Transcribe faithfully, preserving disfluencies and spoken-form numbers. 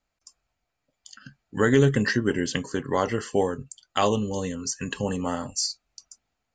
Regular contributors include Roger Ford, Alan Williams and Tony Miles.